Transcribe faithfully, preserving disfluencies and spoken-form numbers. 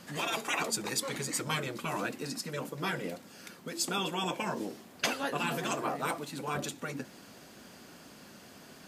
One of the products of this, because it's ammonium chloride, is it's giving off ammonia, which smells rather horrible. I like and I forgot about that, which is why I just breathed the...